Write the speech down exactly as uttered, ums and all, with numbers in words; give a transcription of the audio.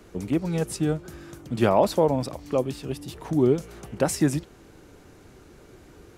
Umgebung jetzt hier. Und die Herausforderung ist auch, glaube ich, richtig cool. Und das hier sieht